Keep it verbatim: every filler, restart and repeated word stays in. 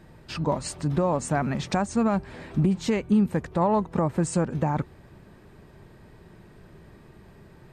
Gost do osamnaest časova biće infektolog profesor Darko